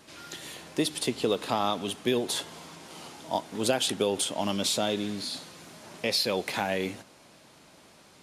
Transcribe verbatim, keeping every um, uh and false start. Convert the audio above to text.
This particular car was built, was actually built on a Mercedes S L K